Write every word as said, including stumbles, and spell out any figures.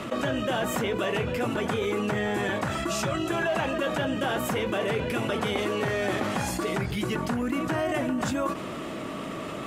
తందా సేబరకమయేన షొండుల Ranga తందా సేబరకమయేన stergi je turi berenjo